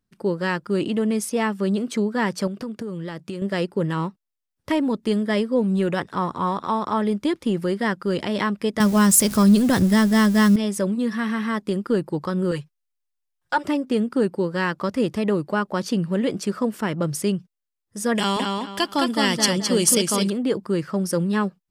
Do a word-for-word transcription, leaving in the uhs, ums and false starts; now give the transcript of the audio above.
của gà cười Indonesia với những chú gà trống thông thường là tiếng gáy của nó. Thay một tiếng gáy gồm nhiều đoạn o o o o liên tiếp thì với gà cười Ayam Ketawa sẽ có những đoạn ga ga ga nghe giống như ha ha ha tiếng cười của con người. Âm thanh tiếng cười của gà có thể thay đổi qua quá trình huấn luyện chứ không phải bẩm sinh. Do đó, các con gà trống cười sẽ có những điệu cười không giống nhau.